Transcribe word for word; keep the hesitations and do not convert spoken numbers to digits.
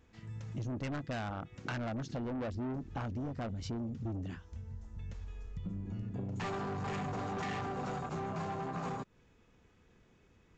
És un tema que en la nostra llengua es diu El dia que el vaixell vindrà.